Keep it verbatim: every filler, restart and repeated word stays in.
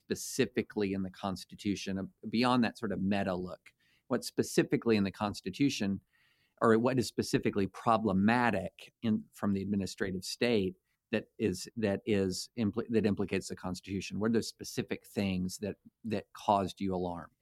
specifically in the Constitution, beyond that sort of meta look, what's specifically in the Constitution, or what is specifically problematic in from the administrative state that is that is impl- that implicates the Constitution? What are those specific things that that caused you alarm?